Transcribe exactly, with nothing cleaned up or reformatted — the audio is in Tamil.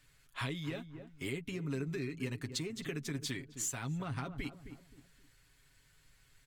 ஐயா, ஏடிஎம்ல இருந்து எனக்கு சேஞ்ச் கிடைச்சிருச்சு. செம்ம ஹாப்பி.